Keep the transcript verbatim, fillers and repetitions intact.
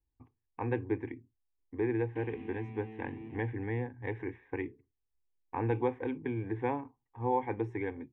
عندك بدري. بدري ده فارق بنسبة يعني مية في المية، هيفرق في الفريق. عندك بقى في قلب الدفاع هو واحد بس جامد،